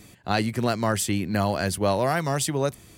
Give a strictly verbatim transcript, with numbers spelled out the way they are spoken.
uh, you can let Marcy know as well. All right, Marcy, well, let's